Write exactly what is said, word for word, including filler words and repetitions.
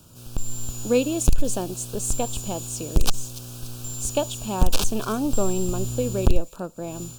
Radius presents the Sketchpad series. Sketchpad is an ongoing monthly radio program